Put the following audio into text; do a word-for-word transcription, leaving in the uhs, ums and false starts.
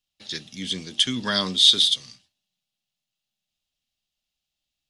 using the two-round system.